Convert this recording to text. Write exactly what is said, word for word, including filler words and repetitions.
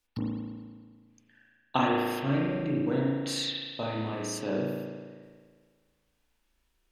I finally went by myself.